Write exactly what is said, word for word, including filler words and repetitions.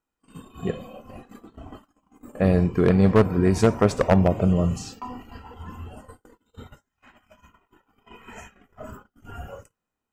Yeah. And to enable the laser, press the on button once.